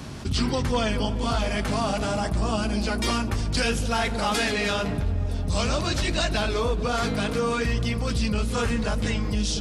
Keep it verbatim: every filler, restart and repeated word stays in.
Chumo koi mompare kon ara kon jakon just like chameleon. All over Chicago, Loba, Kano, Ikimuchi, no sorry, nothing you should.